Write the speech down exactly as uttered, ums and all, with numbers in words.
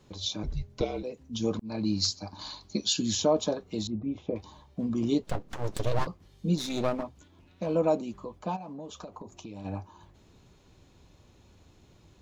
di tale giornalista che sui social esibisce un biglietto putreo, mi girano e allora dico: cara mosca cocchiera,